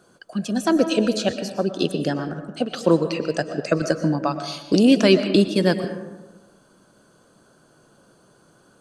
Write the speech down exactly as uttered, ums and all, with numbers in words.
كنتِ مثلًا بتحبي تشاركي صحابِك إيه في الجامعة مثلًا؟ كنتم بتحبوا تخرجوا، تحبوا تاكلوا، تحبوا تذاكروا مع بعض؟ قولي لي طيب إيه كده كن